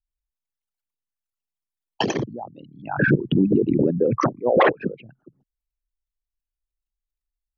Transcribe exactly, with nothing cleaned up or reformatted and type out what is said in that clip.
亚美尼亚首都叶利温的主要火车站。